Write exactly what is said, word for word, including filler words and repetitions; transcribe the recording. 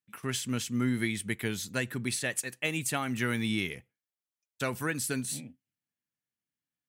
Christmas movies because they could be set at any time during the year. So, for instance, mm.